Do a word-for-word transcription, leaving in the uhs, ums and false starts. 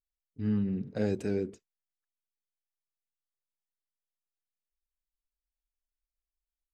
Hmm, evet evet.